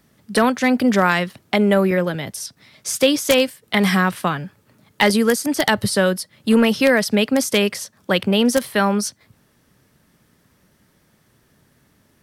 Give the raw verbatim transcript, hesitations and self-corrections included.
Don't drink and drive, and know your limits. Stay safe and have fun. As you listen to episodes, you may hear us make mistakes like names of films,